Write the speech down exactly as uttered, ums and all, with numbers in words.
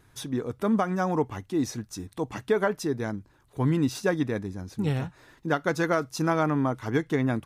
모습이 어떤 방향으로 바뀌어 있을지 또 바뀌어 갈지에 대한 고민이 시작이 돼야 되지 않습니까? 예. 근데 아까 제가 지나가는 말 가볍게 그냥